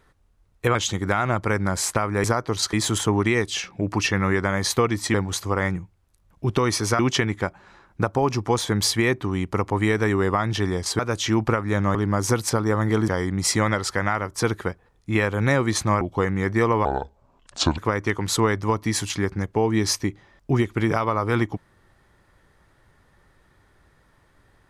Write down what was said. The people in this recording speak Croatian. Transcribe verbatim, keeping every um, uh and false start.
Evangeličnih dana pred nas stavlja izatorska Isusovu riječ upućenu u jedanaestorici u stvorenju. U toj se zahtjeva učenika da pođu po svem svijetu i propovijedaju evanđelje svadaći upravljeno ilima zrcali evangelizma i misionarska narav crkve, jer neovisno u kojem je djelovala, crkva je tijekom svoje dvotisućljetne povijesti uvijek pridavala veliku